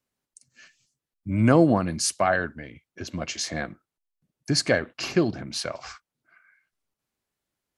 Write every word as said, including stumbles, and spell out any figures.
No one inspired me as much as him. This guy killed himself.